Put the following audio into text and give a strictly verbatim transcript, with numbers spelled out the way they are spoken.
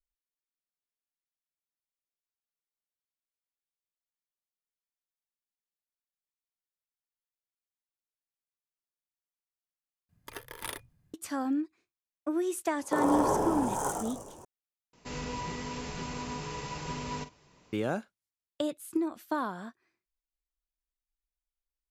Tom, we start our new school next week. Yeah? It's not far.